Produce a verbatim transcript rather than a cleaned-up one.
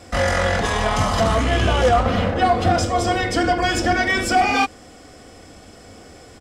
Ja, Kasper, så det ikke til, der bliver skændet ind sammen.